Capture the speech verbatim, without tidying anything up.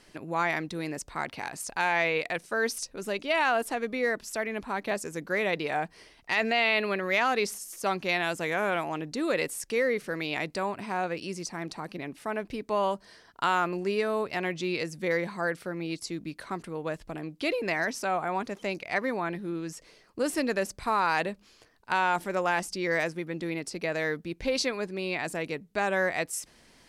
why I'm doing this podcast. I, at first, was like, yeah, let's have a beer. Starting a podcast is a great idea. And then when reality sunk in, I was like, oh, I don't want to do it. It's scary for me. I don't have an easy time talking in front of people. Um, Leo energy is very hard for me to be comfortable with, but I'm getting there. So I want to thank everyone who's listened to this pod uh, for the last year as we've been doing it together. Be patient with me as I get better at